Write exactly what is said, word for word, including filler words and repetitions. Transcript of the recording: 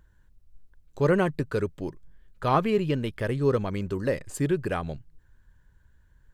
கொரநாட்டு கருப்பூர், காவேரி அன்னை கரையோரம் அமைந்துள்ள சிறு கிராமம்.